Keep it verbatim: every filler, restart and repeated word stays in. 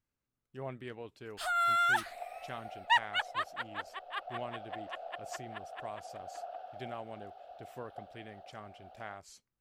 You want to be able to complete challenging tasks with ease. You want it to be a seamless process. You do not want to defer completing challenging tasks.